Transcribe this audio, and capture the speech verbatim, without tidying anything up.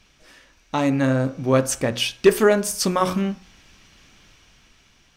eine Word Sketch Difference zu machen.